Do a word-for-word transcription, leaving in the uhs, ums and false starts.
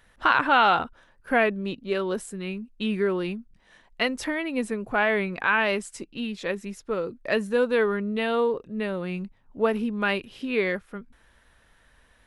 Ha ha! cried Mitya, listening eagerly, and turning his inquiring eyes to each as he spoke, as though there were no knowing what he might hear from